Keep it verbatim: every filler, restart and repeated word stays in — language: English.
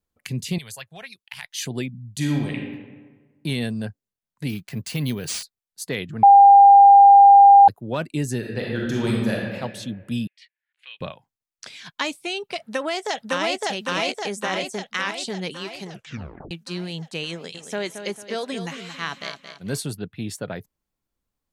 continuous. Like, what are you actually doing in the continuous stage? When like, what is it that you're doing that helps you beat Phobo? I think the way that the way I that take I it that is that I it's an action that, that you can continue doing daily. So it's it's building the habit. And this was the piece that I